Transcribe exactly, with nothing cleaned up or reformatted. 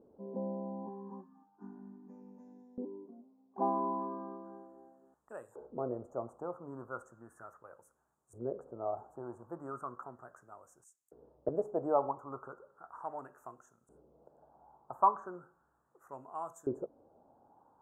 G'day, my name is John Steele from the University of New South Wales. This is next in our series of videos on complex analysis. In this video I want to look at harmonic functions. A function from R two to